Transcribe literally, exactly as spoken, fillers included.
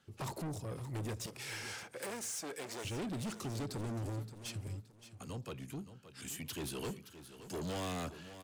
parcours euh, médiatique. Est-ce exagéré de dire que vous êtes un homme heureux, M. Veil ? Ah non, pas du tout. Je suis très heureux. Pour moi,